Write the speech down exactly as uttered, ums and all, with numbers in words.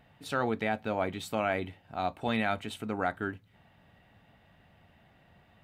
Start with that though, I just thought I'd uh, point out, just for the record,